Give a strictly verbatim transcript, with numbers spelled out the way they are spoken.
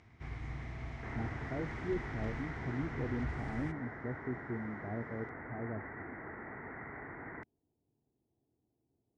Nach drei Spielzeiten verließ er den Verein und schloss sich den Bayreuth Tigers an.